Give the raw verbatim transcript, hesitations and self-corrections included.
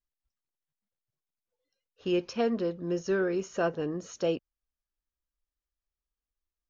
He attended Missouri Southern State.